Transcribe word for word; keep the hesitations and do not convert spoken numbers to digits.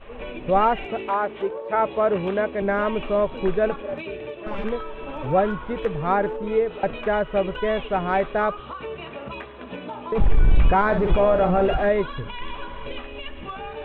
स्वास्थ्य आ शिक्षा पर हुनक नाम सँ खुजल प्रतिष्ठान वंचित भारतीय बच्चा सबके सहायता काज कऽ रहल अछि।